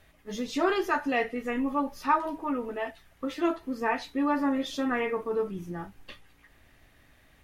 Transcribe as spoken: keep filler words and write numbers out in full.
Życiorys atlety zajmował całą kolumnę, po środku zaś była zamieszczona jego podobizna.